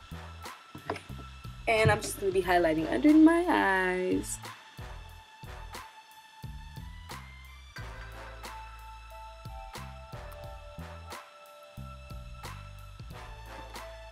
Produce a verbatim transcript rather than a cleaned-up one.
And I'm just going to be highlighting under my eyes.